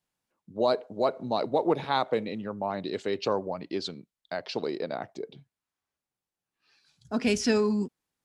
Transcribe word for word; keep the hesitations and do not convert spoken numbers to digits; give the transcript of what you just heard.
what what might what would happen in your mind if H R one isn't actually enacted? Okay, so